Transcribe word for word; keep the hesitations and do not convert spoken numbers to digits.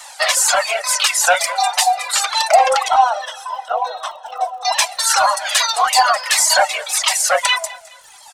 Советский Союз, ой, ах, Советский Союз.